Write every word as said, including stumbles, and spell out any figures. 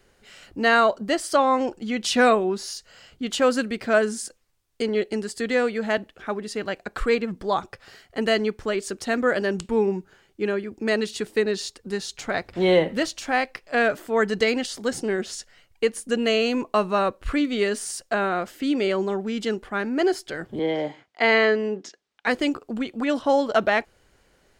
Now, this song you chose, you chose it because in your in the studio you had, how would you say, like a creative block, and then you played September, and then boom, you know, you managed to finish this track. Yeah. This track, uh, for the Danish listeners, it's the name of a previous uh, female Norwegian prime minister. Yeah. And I think we, we'll hold a back.